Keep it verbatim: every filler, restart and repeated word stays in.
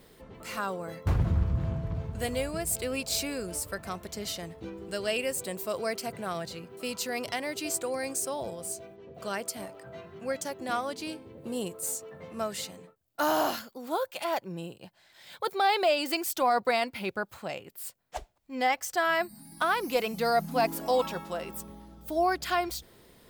Power. The newest elite shoes for competition. The latest in footwear technology, featuring energy-storing soles. GlideTech, where technology meets motion. Ugh, look at me, with my amazing store-brand paper plates. Next time, I'm getting Duraplex Ultra Plates, four times